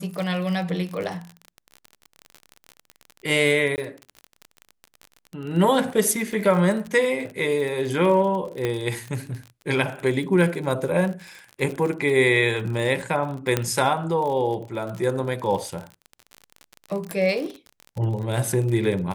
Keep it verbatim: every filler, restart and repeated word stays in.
y con alguna película. Eh, no específicamente, eh, yo eh, las películas que me atraen es porque me dejan pensando o planteándome cosas, Ok. o me hacen dilemas.